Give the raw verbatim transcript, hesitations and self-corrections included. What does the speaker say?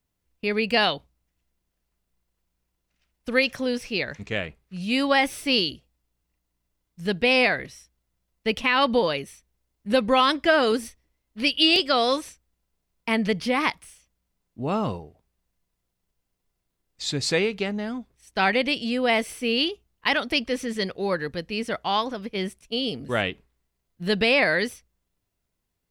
Here we go. Three clues here. Okay. U S C, the Bears, the Cowboys, the Broncos, the Eagles, and the Jets. Whoa. So say again now? Started at U S C. I don't think this is in order, but these are all of his teams. Right. The Bears,